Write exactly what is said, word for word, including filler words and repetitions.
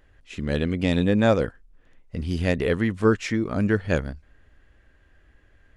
She met him again in another, and he had every virtue under heaven.